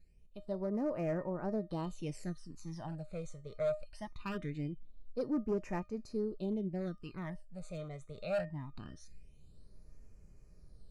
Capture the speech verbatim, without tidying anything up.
If there were no air or other gaseous substances on the face of the Earth except hydrogen, it would be attracted to and envelop the Earth the same as the air now does.